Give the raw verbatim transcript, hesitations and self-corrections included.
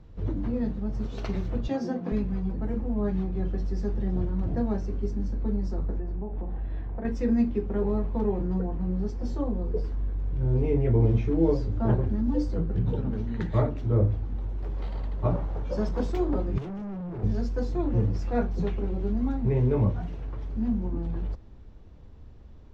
дев'ять двадцять чотири. Під час затримання, перебування в якості затриманого до вас якісь незаконні заходи з боку працівників правоохоронного органу застосовувалися? Не, не было ничего. Как? Не мастер? А? Да. А? Застосовували? Застосовували? Скарг цього приводу немає? Ні, немає. Не було.